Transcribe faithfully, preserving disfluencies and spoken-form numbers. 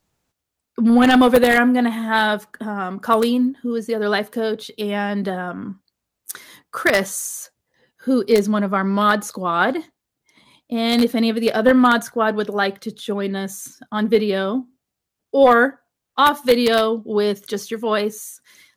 when I'm over there, I'm going to have um, Colleen, who is the other life coach, and um, Chris, who is one of our mod squad. And if any of the other mod squad would like to join us on video or off video with just your voice,